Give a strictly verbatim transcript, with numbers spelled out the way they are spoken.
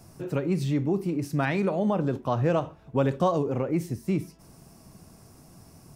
رئيس جيبوتي إسماعيل عمر للقاهرة ولقائه الرئيس السيسي.